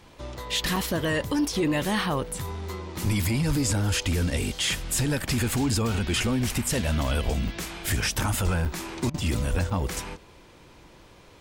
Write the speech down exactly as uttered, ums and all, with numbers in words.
Straffere und jüngere Haut. Nivea Visage D and H. Zellaktive Folsäure beschleunigt die Zellerneuerung. Für straffere und jüngere Haut.